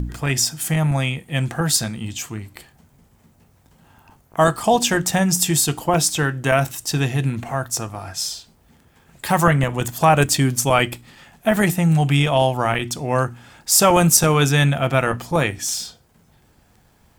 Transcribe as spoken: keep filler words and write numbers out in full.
place family in person each week. Our culture tends to sequester death to the hidden parts of us, covering it with platitudes like, everything will be all right, or so-and-so is in a better place.